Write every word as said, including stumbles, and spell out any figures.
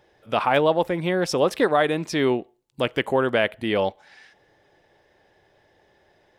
the high level thing here. So let's get right into like the quarterback deal.